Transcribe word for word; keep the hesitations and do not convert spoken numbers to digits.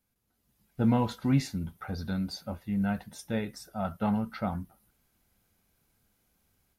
The most recent Presidents of the United States are Donald Trump.